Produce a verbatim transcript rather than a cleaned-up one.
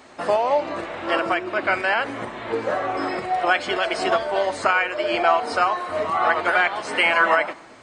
Full, and if I click on that, it'll actually let me see the full side of the email itself. Or I can go back to standard where I can